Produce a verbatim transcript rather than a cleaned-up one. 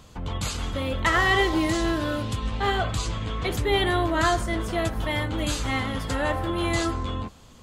Fade out of you. Oh, it's been a while since your family has heard from you.